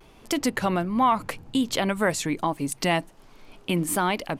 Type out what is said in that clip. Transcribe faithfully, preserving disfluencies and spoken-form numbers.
to come and mark each anniversary of his death inside a